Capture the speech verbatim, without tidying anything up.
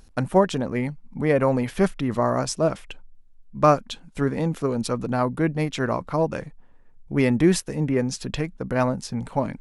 Unfortunately, we had only fifty Varas left. But, through the influence of the now good-natured alcalde, we induced the Indians to take the balance in coin.